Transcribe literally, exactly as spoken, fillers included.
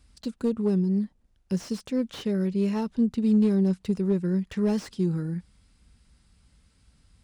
of good women, a sister of charity happened to be near enough to the river to rescue her.